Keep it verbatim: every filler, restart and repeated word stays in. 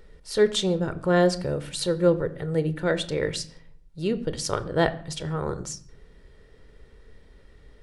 searching about Glasgow for Sir Gilbert and Lady Carstairs. You put us on to that, Mister Hollins."